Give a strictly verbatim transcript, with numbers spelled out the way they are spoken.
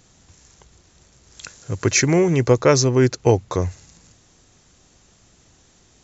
почему не показывает okko